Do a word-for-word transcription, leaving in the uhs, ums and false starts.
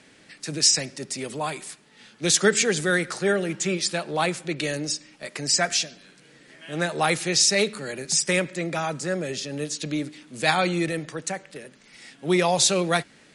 to the sanctity of life. The scriptures very clearly teach that life begins at conception and that life is sacred. It's stamped in God's image and it's to be valued and protected. We also recognize